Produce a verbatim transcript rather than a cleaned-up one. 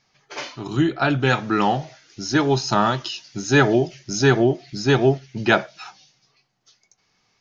Rue Albert Blanc, zéro cinq, zéro zéro zéro Gap